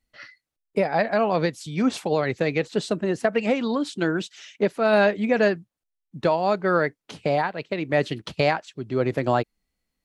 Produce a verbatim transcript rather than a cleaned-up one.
Yeah, I, I don't know if it's useful or anything. It's just something that's happening. Hey, listeners, if uh, you got a dog or a cat, I can't imagine cats would do anything like